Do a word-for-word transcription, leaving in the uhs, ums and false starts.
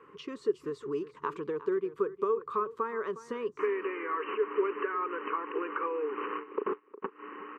Massachusetts this week after their thirty-foot boat caught fire and sank. Mayday, our ship went down in Tarpaulin Cove.